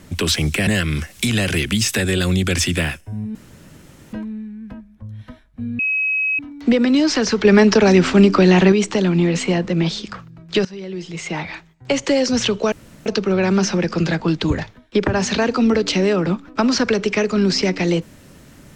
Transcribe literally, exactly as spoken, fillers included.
en Canam y la revista de la universidad. Bienvenidos al suplemento radiofónico de la revista de la Universidad de México. Yo soy Luis Liceaga. Este es nuestro cuarto programa sobre contracultura. Y para cerrar con broche de oro, vamos a platicar con Lucía Caleta,